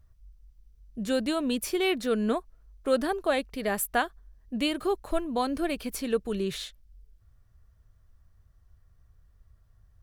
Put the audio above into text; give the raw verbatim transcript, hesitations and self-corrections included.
যদিও মিছিলের জন্য প্রধান কয়েকটি রাস্তা দীর্ঘক্ষণ বন্ধ রেখেছিল পুলিশ।